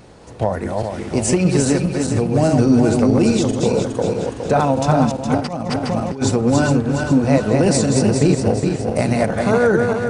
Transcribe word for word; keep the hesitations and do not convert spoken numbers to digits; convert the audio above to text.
Party. It seems as if the one who was the least political, Donald Trump, Trump was the one who had listened to the people and had heard